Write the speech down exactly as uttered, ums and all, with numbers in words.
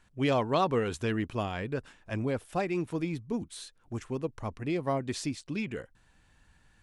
"We are robbers," they replied, "and we're fighting for these boots, which were the property of our deceased leader."